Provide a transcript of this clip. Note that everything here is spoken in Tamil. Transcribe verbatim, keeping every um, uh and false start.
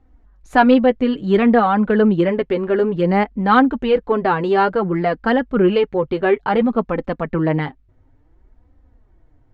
சமீபத்தில் இரண்டு ஆண்களும் இரண்டு பெண்களும் என நான்கு பேர் கொண்ட அணியாக உள்ள கலப்பு ரிலே போட்டிகள் அறிமுகப்படுத்தப்பட்டுள்ளன.